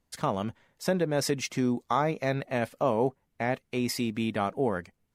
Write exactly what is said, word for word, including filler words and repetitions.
column, send a message to info at a c b dot org.